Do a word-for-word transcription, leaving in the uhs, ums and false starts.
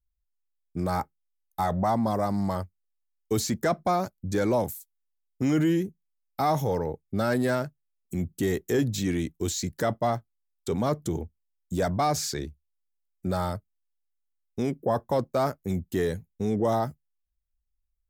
na agba mara mma. Osikapa jollof, nri ahụrụ n'anya nke ejiri osikapa, tomato, yabasị na ngwakọta nke ngwa